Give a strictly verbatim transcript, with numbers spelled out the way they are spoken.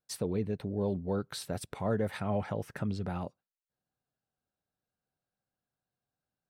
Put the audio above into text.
It's the way that the world works. That's part of how health comes about.